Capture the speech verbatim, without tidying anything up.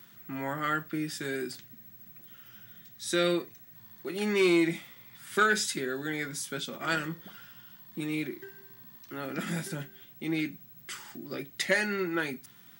more heart pieces. So, what you need first here, we're going to get this special item. You need, no, no, that's not, you need like ten knights.